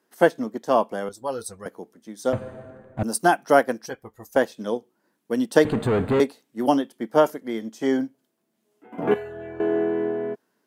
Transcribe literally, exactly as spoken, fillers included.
professional guitar player as well as a record producer. And the Snapdragon Tripper Professional, when you take it to a gig, you want it to be perfectly in tune.